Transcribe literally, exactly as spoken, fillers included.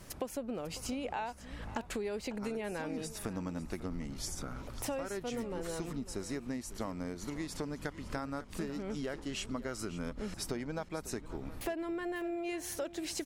sposobności, a, a czują się gdynianami. Co jest fenomenem tego miejsca? Co jest Parę fenomenem? Dźwigów, suwnice z jednej strony, z drugiej strony kapitana, ty mhm. i jakieś magazyny. Stoimy na placyku. Fenomenem jest oczywiście